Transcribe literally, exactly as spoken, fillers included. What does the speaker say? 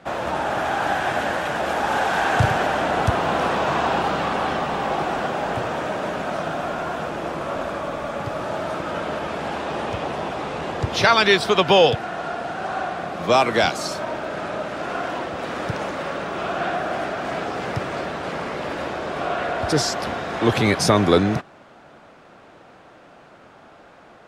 Challenges for the ball. Vargas. Just looking at Sunderland.